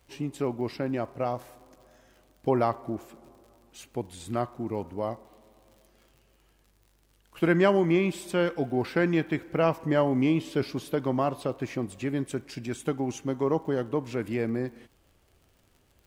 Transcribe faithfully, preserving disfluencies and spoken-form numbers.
rocznicę ogłoszenia praw Polaków spod znaku Rodła, które miało miejsce, ogłoszenie tych praw miało miejsce szóstego marca tysiąc dziewięćset trzydziestego ósmego roku, jak dobrze wiemy.